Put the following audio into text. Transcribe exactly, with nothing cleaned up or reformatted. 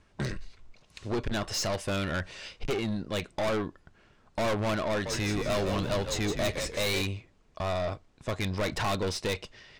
whipping out the cell phone or hitting like R R one, R two, L one, L two, X, A, uh, fucking right toggle stick,